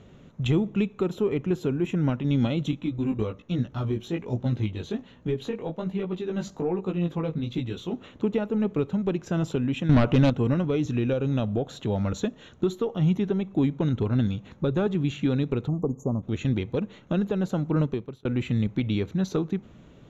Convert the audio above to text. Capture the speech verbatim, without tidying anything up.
જેવું ક્લિક કરશો એટલે સોલ્યુશન માટેની માય જીકે ગુરુ ડોટ ઇન આ વેબસાઇટ ઓપન થઈ જશે। વેબસાઇટ ઓપન થયા પછી તમે સ્ક્રોલ કરીને થોડાક નીચે જશો તો ત્યાં તમને પ્રથમ પરીક્ષાના સોલ્યુશન માટેના ધોરણ વાઇઝ લીલા રંગના બોક્સ જોવા મળશે। દોસ્તો અહીંથી તમે કોઈ પણ ધોરણની બધા જ વિષયોની પ્રથમ પરીક્ષાના ક્વેશ્ચન પેપર અને તેના સંપૂર્ણ પેપર સોલ્યુશનની પીડીએફને સૌથી